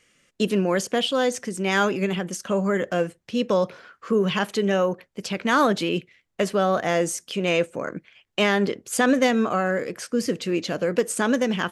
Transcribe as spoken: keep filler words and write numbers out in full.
even more specialized, because now you're going to have this cohort of people who have to know the technology as well as cuneiform. And some of them are exclusive to each other, but some of them have